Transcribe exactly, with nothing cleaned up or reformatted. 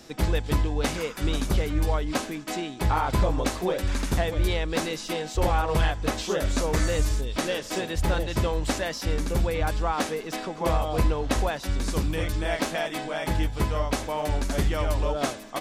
the clip and do a hit me, K U R U P T, I come equipped, heavy ammunition so I don't have to trip. So listen, listen to this Thunderdome session, the way I drop it is corrupt with no question. So knick-knack, paddywhack, give a dog a bone, hey yo, low,